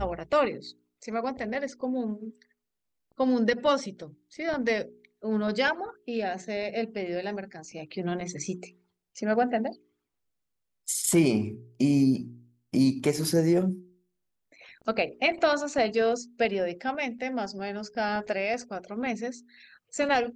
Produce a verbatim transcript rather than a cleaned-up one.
laboratorios. Si me hago entender, es como un, como un depósito, ¿sí? Donde uno llama y hace el pedido de la mercancía que uno necesite. ¿Sí me hago entender? Sí, ¿y, y qué sucedió? Ok, entonces ellos periódicamente, más o menos cada tres, cuatro meses, hacen algo